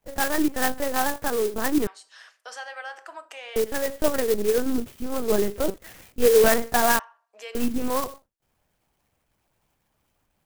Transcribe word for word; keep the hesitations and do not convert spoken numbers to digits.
se tarda literal pegar hasta los baños. O sea, de verdad como que esa vez sobrevendieron muchísimos boletos y el lugar estaba llenísimo.